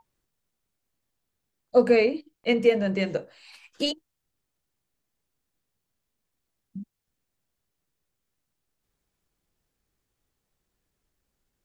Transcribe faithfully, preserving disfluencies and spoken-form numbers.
Ok, entiendo, entiendo. Y